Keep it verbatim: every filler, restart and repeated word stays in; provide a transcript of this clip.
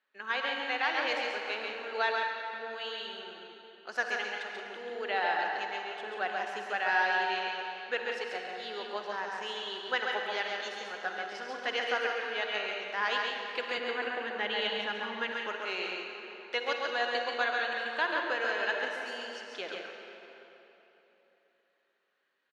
Buenos Aires en general es eso, porque es un lugar muy, o sea, tiene mucha cultura, tiene muchos lugares así para ir, eh, ver música en vivo, cosas así, bueno, comida riquísima también. Entonces me gustaría saber, tú ya que estás ahí, ¿qué me, qué me recomendarías, o sea, más o menos? Porque tengo, todavía tengo para planificarlo, pero de verdad que sí, sí quiero.